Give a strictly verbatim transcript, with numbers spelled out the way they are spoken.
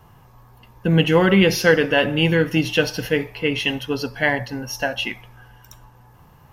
The majority asserted that neither of these justifications was apparent in the statute.